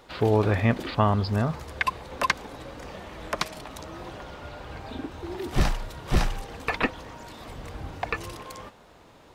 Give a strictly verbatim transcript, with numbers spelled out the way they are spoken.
for the hemp farms now.